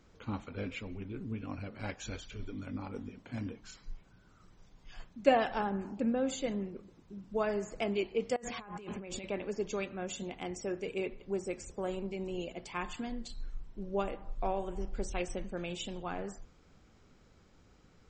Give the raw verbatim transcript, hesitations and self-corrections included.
confidential. We did, we don't have access to them. They're not in the appendix. The um, the motion was, and it, it does have the information. Again, it was a joint motion, and so the, it was explained in the attachment what all of the precise information was.